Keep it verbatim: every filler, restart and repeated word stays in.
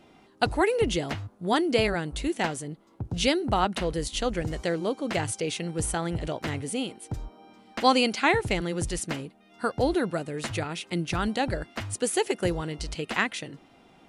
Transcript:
According to Jill, one day around two thousand, Jim Bob told his children that their local gas station was selling adult magazines. While the entire family was dismayed, her older brothers Josh and John Duggar specifically wanted to take action.